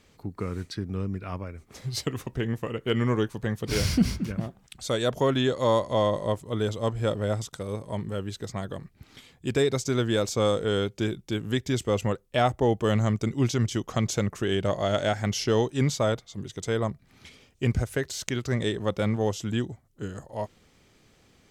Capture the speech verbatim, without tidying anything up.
kunne gøre det til noget af mit arbejde. Så du får penge for det. Ja, nu når du ikke får penge for det. Ja. Ja. Så jeg prøver lige at, at, at, at læse op her, hvad jeg har skrevet om, hvad vi skal snakke om. I dag der stiller vi altså øh, det, det vigtige spørgsmål. Er Bo Burnham den ultimative content creator, og er, er hans show Insight, som vi skal tale om, en perfekt skildring af, hvordan vores liv øh, og